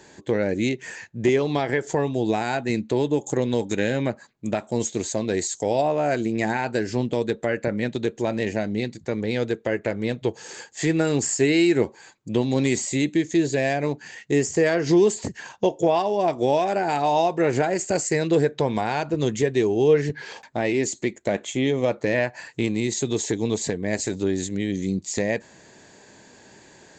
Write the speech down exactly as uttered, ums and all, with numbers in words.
doutor Ari deu uma reformulada em todo o cronograma da construção da escola, alinhada junto ao Departamento de Planejamento e também ao Departamento Financeiro do município, e fizeram esse ajuste, o qual agora a obra já está sendo retomada no dia de hoje, a expectativa até início do segundo semestre de dois mil e vinte e sete.